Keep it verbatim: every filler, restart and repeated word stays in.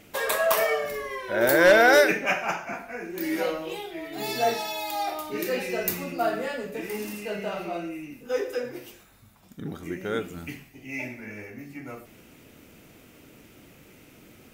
Eh? יש השתתפות מעניינת, איך השתתפת? ראיתם? היא מחזיקה את זה. הנה, מיקי נפל.